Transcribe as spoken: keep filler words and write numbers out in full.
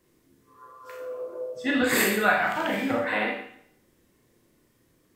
She looked at you like, I thought, are you okay?